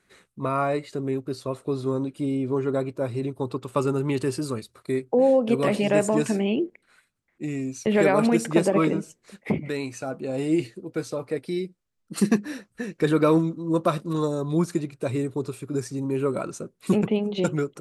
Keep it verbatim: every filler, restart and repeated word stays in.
Mas também o pessoal ficou zoando que vão jogar Guitar Hero enquanto eu tô fazendo as minhas decisões, porque O eu Guitar gosto de Hero é bom decidir as... também. Isso, Eu porque eu jogava gosto de muito decidir quando as era criança. coisas bem, sabe? Aí o pessoal quer que quer jogar um- uma, part- uma música de Guitar Hero enquanto eu fico decidindo minha jogada, sabe? Entendi. Meu